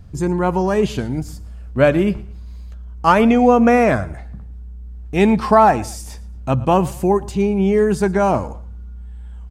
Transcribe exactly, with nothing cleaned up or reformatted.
in Revelations. Ready? I knew a man in Christ above fourteen years ago